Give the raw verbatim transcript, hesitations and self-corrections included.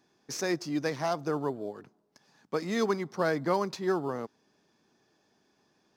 I say to you, they have their reward. But you, when you pray, go into your room.